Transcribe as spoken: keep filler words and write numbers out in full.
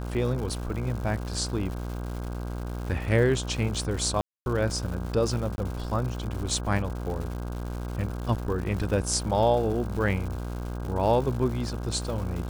feeling was putting him back to sleep. The hairs changed their soft caress, and a dozen of them plunged into his spinal cord and upward into that small old brain where all the boogies of the Stone Age